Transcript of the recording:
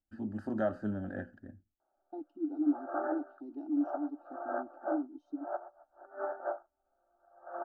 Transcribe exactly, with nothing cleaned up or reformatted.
بالفرجة على الفيلم من الآخر يعني. أكيد أنا معاك. أقول لك حاجة، أنا مش عاوز أضحك عليك، أنا الأسلوب